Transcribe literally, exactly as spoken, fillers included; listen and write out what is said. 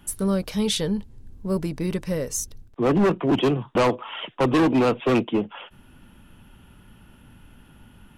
The location will be Budapest. Владимир Путин дал подробные оценки